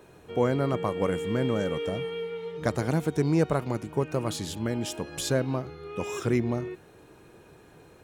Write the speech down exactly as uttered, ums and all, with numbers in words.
από έναν απαγορευμένο έρωτα καταγράφεται μία πραγματικότητα βασισμένη στο ψέμα, το χρήμα,